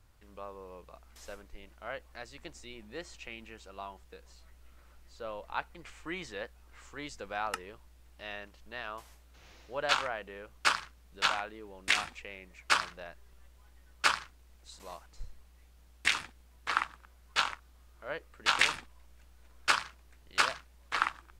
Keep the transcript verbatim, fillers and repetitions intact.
blah blah blah blah seventeen. Alright, as you can see, this changes along with this. So I can freeze it, freeze the value, and now whatever I do, the value will not change on that slot. Alright, pretty cool. Yeah.